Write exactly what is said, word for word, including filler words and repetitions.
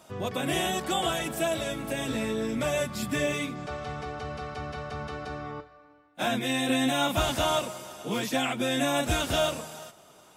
وطني الكويت سلمت للمجدي، أميرنا فخر وشعبنا ذخر.